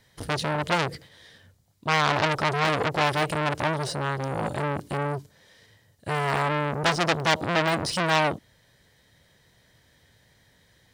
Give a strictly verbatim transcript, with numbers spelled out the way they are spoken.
Dat vind je wel wat leuk. Maar ja, aan de andere kant hou je ook wel rekening met het andere scenario. En, en uh, dat het op dat moment misschien wel